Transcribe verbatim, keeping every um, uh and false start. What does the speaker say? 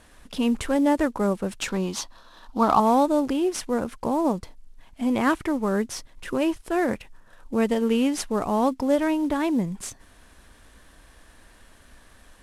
came to another grove of trees, where all the leaves were of gold, and afterwards to a third, where the leaves were all glittering diamonds.